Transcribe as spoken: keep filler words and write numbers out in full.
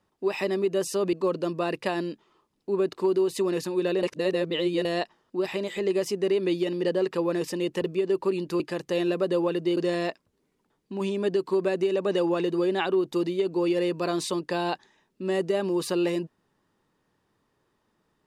waxaana midaas sababi goor dambaarkaan ubadkooda oo si wanaagsan u ilaalinaya waxayna xilligaasi dareemayaan midhadhalka wanaagsan ee tarbiyada korintooy kartaan labada waalidooda muhiimadda koobaad ee labada waalid waa in carruurtooda iyagoo yaray baransoonka maadaama uusan lahayn